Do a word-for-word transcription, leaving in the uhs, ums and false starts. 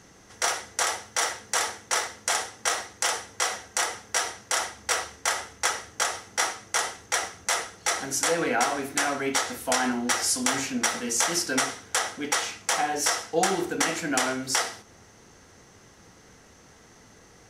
And so there we are, we've now reached the final solution for this system, which has all of the metronomes